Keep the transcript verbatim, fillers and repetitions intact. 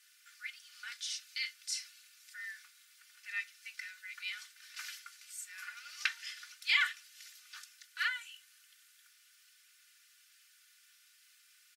pretty much it for that I can think of right now. So, yeah. Bye.